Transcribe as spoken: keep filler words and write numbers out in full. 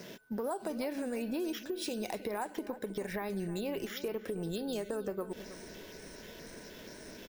Была поддержана идея исключения операций по поддержанию мира из сферы применения этого договора.